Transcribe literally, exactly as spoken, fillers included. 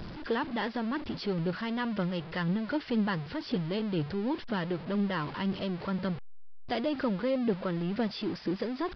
Club đã ra mắt thị trường được hai năm và ngày càng nâng cấp phiên bản phát triển lên để thu hút và được đông đảo anh em quan tâm. Tại đây cổng game được quản lý và chịu sự dẫn dắt